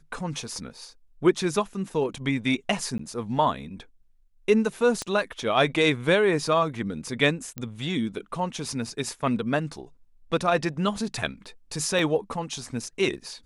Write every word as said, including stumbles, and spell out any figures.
consciousness, which is often thought to be the essence of mind. In the first lecture, I gave various arguments against the view that consciousness is fundamental, but I did not attempt to say what consciousness is.